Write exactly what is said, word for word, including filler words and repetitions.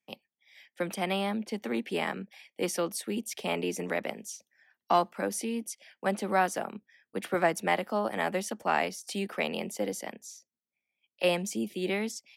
From ten a.m. to three p.m., they sold sweets, candies, and ribbons. All proceeds went to Razom, which provides medical and other supplies to Ukrainian citizens. A M C theaters